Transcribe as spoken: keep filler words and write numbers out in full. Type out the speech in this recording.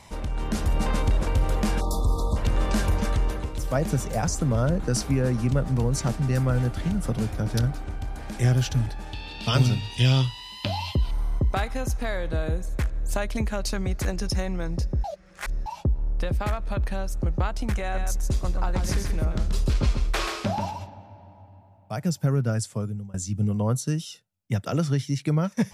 Das war jetzt das erste Mal, dass wir jemanden bei uns hatten, der mal eine Träne verdrückt hat, ja? Ja, das stimmt. Wahnsinn. Und, ja. Bikers Paradise. Cycling Culture meets Entertainment. Der Fahrradpodcast mit Martin Gerz und Alex Hübner. Bikers Paradise Folge Nummer siebenundneunzig. Ihr habt alles richtig gemacht.